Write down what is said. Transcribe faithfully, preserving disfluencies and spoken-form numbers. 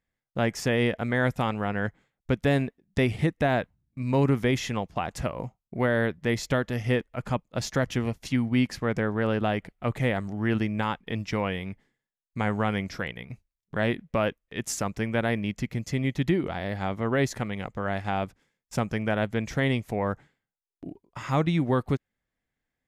like say a marathon runner, but then they hit that motivational plateau where they start to hit a couple, a stretch of a few weeks where they're really like, okay, I'm really not enjoying my running training, right? But it's something that I need to continue to do. I have a race coming up, or I have something that I've been training for. How do you work with